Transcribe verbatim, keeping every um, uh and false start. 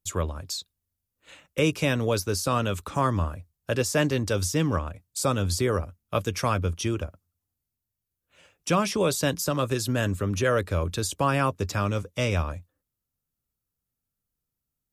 Israelites. Achan was the son of Carmi, a descendant of Zimri, son of Zerah, of the tribe of Judah. Joshua sent some of his men from Jericho to spy out the town of Ai.